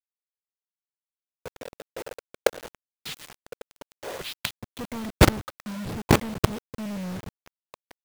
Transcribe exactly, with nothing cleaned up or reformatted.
The dialogue comes according to Elinor.